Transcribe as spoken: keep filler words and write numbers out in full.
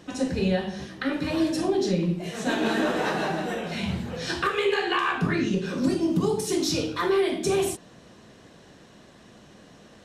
Appear and paleontology. So uh, I'm in the library reading books and shit. I'm at a desk.